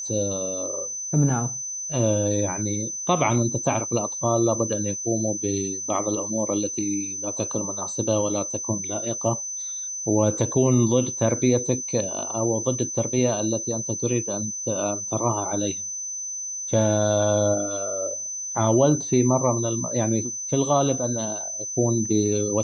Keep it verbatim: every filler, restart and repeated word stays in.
تمنعه. آه، يعني طبعا أنت تعرف الأطفال لابد أن يقوموا ببعض الأمور التي لا تكون مناسبة ولا تكون لائقة، وتكون ضد تربيتك أو ضد التربية التي أنت تريد أن ت- أن تراها عليهم. فحاولت في مرة من الم... يعني في الغالب أن أكون